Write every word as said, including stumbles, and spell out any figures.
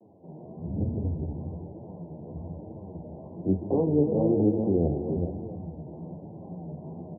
История Англии.